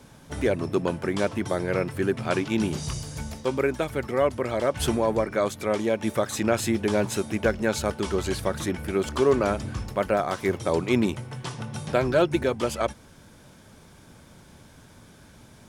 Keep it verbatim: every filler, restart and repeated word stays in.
untuk memperingati Pangeran Philip hari ini. Pemerintah federal berharap semua warga Australia divaksinasi dengan setidaknya satu dosis vaksin virus corona pada akhir tahun ini. Tanggal tiga belas April